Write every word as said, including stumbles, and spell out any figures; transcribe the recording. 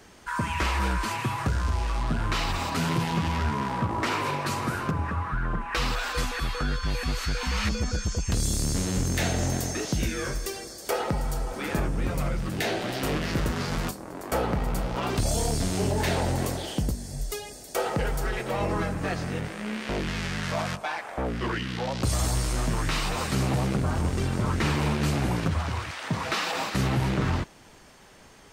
This year, we have realized the full resources on all four elements. Every dollar invested brought back three. Brought back three. Brought back three.